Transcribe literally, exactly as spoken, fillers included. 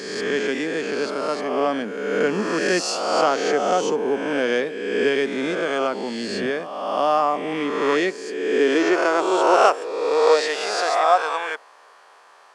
S-a acceptat o propunere de retrimitere la comisie a unui proiect de lege care a fost votat.